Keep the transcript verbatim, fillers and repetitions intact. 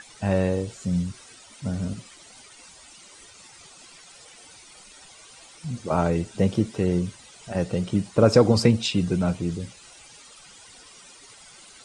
É, sim. Aham. Vai, tem que ter. É, tem que trazer algum sentido na vida.